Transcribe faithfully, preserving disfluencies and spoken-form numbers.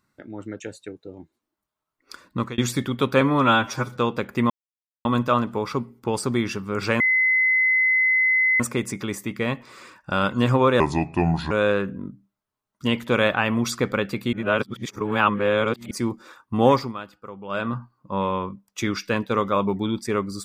môžeme časťou toho. No keď už si túto tému načrtol, tak ty momentálne pôsobíš v ženskej cyklistike. Nehovoriac o tom, že niektoré aj mužské preteky môžu mať problém, či už tento rok alebo budúci rok s